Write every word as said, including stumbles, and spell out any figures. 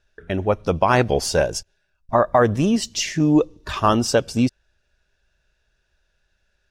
and what the Bible says. Are, are these two concepts, these